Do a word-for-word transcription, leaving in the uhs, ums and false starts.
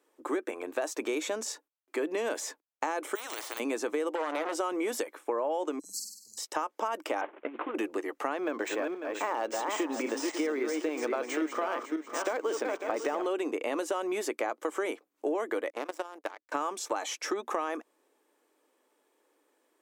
Gripping investigations? Good news. Ad-free listening is available on Amazon Music for all the top podcasts included with your Prime membership. Ads shouldn't be the scariest thing about true crime. Start listening by downloading the Amazon Music app for free or go to amazon dot com slash true crime.